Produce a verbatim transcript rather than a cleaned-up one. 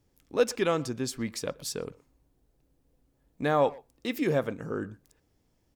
Let's get on to this week's episode. Now, if you haven't heard,